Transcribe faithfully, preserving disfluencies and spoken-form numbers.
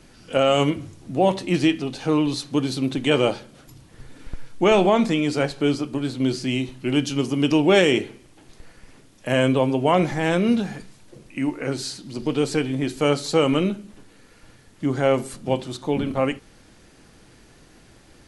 Um, what is it that holds Buddhism together? Well, one thing is, I suppose, that Buddhism is the religion of the middle way. And on the one hand, you, as the Buddha said in his first sermon, you have what was called in Pali